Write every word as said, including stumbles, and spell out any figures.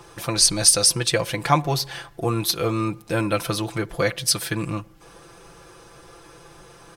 Anfang des Semesters mit hier auf den Campus und ähm, dann, dann versuchen wir Projekte zu finden,